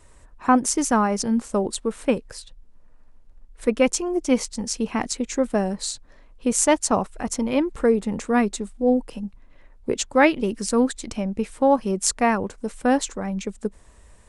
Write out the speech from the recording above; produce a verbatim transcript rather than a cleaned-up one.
Hunts's eyes and thoughts were fixed. Forgetting the distance he had to traverse, he set off at an imprudent rate of walking, which greatly exhausted him before he had scaled the first range of the